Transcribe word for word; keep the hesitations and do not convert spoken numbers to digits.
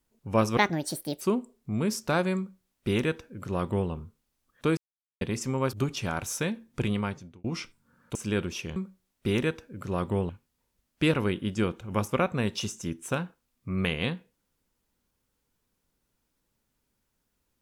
Возвратную частицу мы ставим перед глаголом. То есть, если мы возьмем дучарse, принимать душ, то следующее перед глаголом. Первый идет возвратная частица me.